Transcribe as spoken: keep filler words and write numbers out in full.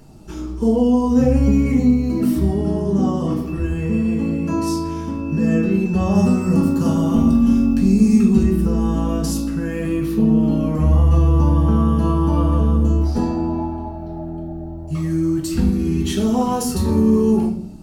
O Lady full of grace, Mary, Mother of God, be with us, pray for us. You teach us to